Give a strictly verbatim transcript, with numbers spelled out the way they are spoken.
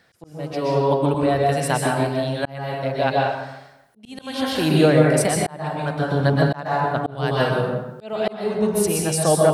medyo magulo yan kasi sabi ni Ryan Ortega, hindi naman siya failure kasi ang dami kong natutunan, ang dami kong nakuha na. Pero I wouldn't say na sobrang